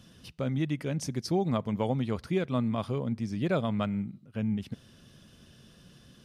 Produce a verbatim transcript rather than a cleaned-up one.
ich bei mir die Grenze gezogen habe und warum ich auch Triathlon mache und diese Jedermann-Rennen nicht mehr